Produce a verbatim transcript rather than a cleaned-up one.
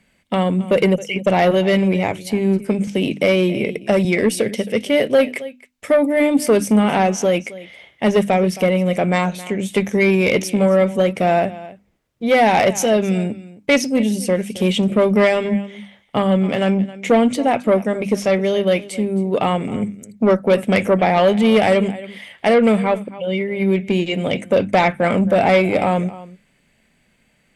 Um, but in the state that I live in, we have to complete a a year certificate like program, so it's not as like as if I was getting like a master's degree. It's more of like a yeah, it's um basically just a certification program. Um, and I'm drawn to that program because I really like to um work with microbiology. I don't I don't know how familiar you would be in like the background, but I um